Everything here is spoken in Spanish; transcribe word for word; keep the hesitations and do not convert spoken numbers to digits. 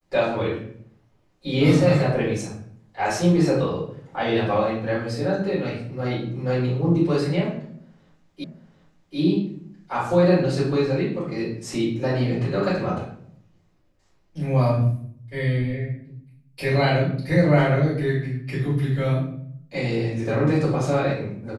te vas a morir. Y esa es la premisa. Así empieza todo. Hay un apagón impresionante, no hay, no hay, no hay ningún tipo de señal y afuera no se puede salir porque si la nieve te toca, te mata. Wow, qué, qué raro, qué raro, qué, qué, qué complicado. Eh, literalmente esto pasa en